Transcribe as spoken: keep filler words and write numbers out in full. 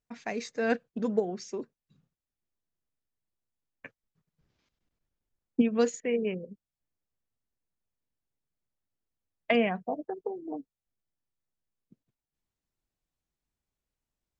a festa do bolso. E você? É, conta um pouco.